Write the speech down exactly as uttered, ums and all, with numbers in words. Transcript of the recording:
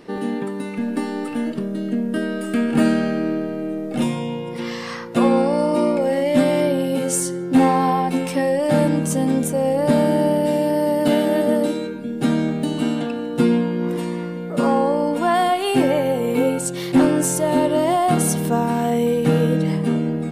Always not contented, always unsatisfied.